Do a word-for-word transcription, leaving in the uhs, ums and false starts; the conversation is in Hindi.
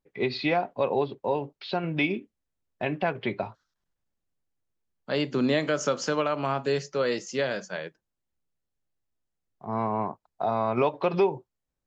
एशिया और ऑप्शन डी एंटार्क्टिका। भाई दुनिया का सबसे बड़ा महादेश तो एशिया है शायद। लॉक कर दूं?